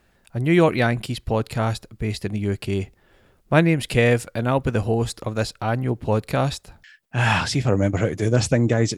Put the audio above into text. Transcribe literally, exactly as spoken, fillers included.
a New York Yankees podcast based in the U K. My name's Kev and I'll be the host of this annual podcast. Ah, I'll see if I remember how to do this thing, guys.